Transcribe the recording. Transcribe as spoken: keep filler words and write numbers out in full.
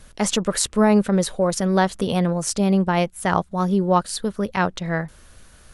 Esterbrook sprang from his horse and left the animal standing by itself while he walked swiftly out to her.